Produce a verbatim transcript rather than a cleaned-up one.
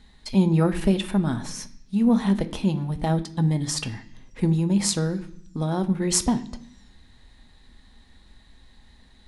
In your fate from us, you will have a king without a minister, whom you may serve, love, and respect.